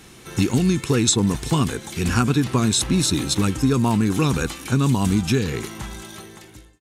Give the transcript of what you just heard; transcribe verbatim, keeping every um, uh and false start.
the only place on the planet inhabited by species like the Amami rabbit and Amami jay.